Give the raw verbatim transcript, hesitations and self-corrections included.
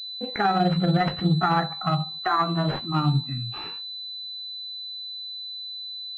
covers the western part of Taunus Mountains.